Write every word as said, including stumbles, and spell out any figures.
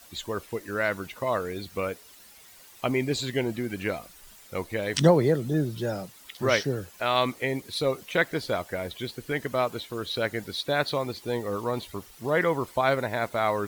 square foot your average car is, but I mean, this is going to do the job. Okay. No, it'll do the job. For right. Sure. Um, and so check this out, guys, just to think about this for a second. The stats on this thing are it runs for right over five and a half hours